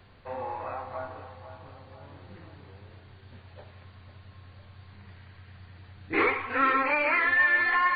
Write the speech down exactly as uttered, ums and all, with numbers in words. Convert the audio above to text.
بسم الله